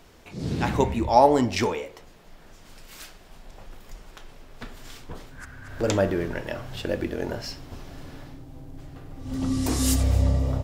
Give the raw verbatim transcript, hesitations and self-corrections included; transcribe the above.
I hope you all enjoy it. What am I doing right now? Should I be doing this?